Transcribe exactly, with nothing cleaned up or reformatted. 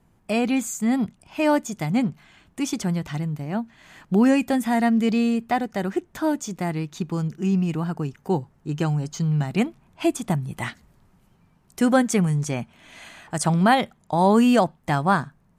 애를 쓰는 헤어지다는 뜻이 전혀 다른데요. 모여있던 사람들이 따로따로 흩어지다를 기본 의미로 하고 있고 이 경우에 준말은 해지답니다. 두 번째 문제, 정말 어이없다와